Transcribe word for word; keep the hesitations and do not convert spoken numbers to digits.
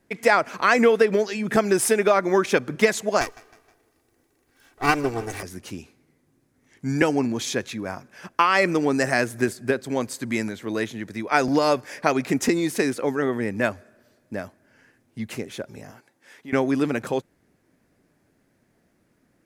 kicked out. I know they won't let you come to the synagogue and worship, but guess what? I'm the one that has the key. No one will shut you out. I am the one that has this, that wants to be in this relationship with you. I love how we continue to say this over and over again. No, no, you can't shut me out. You know, we live in a culture